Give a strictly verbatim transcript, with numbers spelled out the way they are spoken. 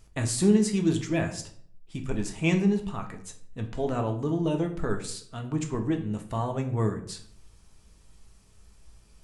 As soon as he was dressed, he put his hands in his pockets and pulled out a little leather purse on which were written the following words: